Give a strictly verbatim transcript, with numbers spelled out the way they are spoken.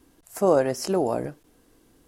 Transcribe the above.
föreslår